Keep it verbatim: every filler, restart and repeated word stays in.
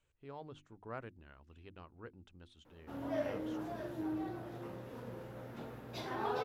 He almost regretted now that he had not written to Missus Dale.